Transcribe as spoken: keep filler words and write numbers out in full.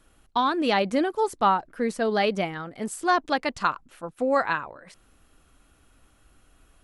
On the identical spot, Crusoe lay down and slept like a top for four hours.